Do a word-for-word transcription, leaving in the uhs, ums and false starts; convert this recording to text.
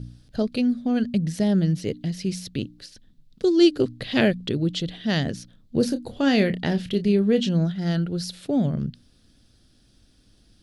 Tulkinghorn examines it as he speaks. The legal character which it has was acquired after the original hand was formed.